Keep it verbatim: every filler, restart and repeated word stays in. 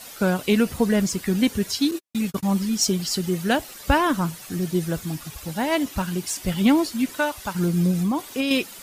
Et le problème, c'est que les petits, ils grandissent et ils se développent par le développement corporel, par l'expérience du corps, par le mouvement. Et